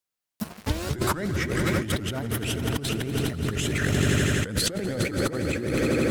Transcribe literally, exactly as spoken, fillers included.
The Craig jig is designed for simplicity and precision, and setting up your Craig jig